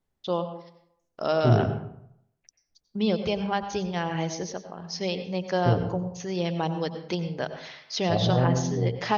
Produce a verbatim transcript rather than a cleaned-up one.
说呃嗯没有电话进啊，还是什么，所以那个工哦资也蛮稳定的。虽然说他是哦看